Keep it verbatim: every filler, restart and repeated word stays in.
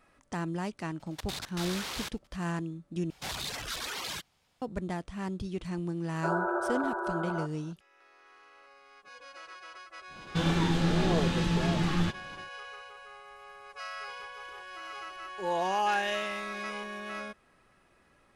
ตามรายการของพวกเฮาทุกๆทานอยู่บรรดาทานที่อยู่ทางเมืองลาวเชิญรับฟังได้เลยโอ้ย